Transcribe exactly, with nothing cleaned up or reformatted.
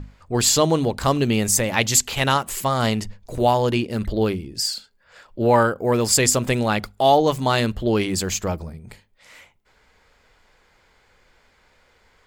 where someone will come to me and say, I just cannot find quality employees. Or, or they'll say something like, all of my employees are struggling.